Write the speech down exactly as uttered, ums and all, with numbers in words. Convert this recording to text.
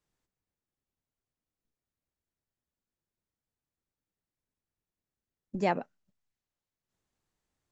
Ya va.